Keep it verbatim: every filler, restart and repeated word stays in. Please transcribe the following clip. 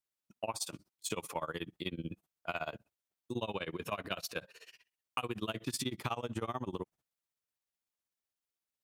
awesome so far in, in uh, low A with Augusta. I would like to see a college arm a little